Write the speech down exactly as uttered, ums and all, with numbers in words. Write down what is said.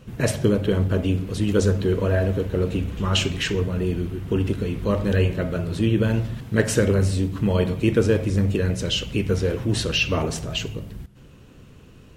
Ezt követően pedig az ügyvezető alelnökökkel, akik második sorban lévő politikai partnereink ebben az ügyben, megszervezzük majd a kétezer-tizenkilences, a kétezer-húszas választásokat.